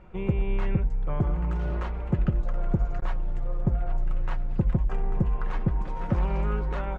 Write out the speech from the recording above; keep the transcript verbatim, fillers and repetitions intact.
in the dark. Stars that